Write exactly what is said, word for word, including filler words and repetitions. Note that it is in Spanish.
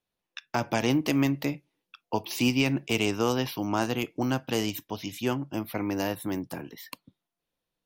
Aparentemente, Obsidian heredó de su madre una predisposición a enfermedades mentales.